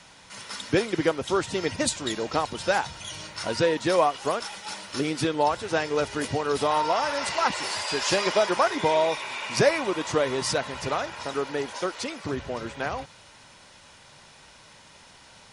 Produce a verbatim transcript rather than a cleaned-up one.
bidding to become the first team in history to accomplish that. Isaiah Joe out front, leans in, launches, angle left three-pointer is online, and splashes. To Chenga Thunder money ball. Zay with a tray, his second tonight. Thunder have made thirteen three-pointers now.